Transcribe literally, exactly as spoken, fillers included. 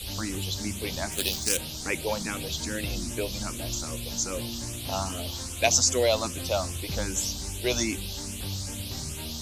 for you was just me putting effort into right going down this journey and building up myself. And so uh, that's a story I love to tell, because really